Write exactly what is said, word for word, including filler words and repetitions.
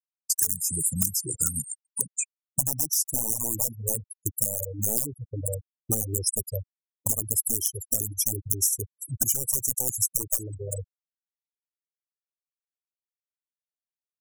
скорее всего, финансирование. Это будет, что важно, это новое, это новое что-то дорогостоящее, стало ничего привести. Причем, кстати, это очень спонтанно бывает.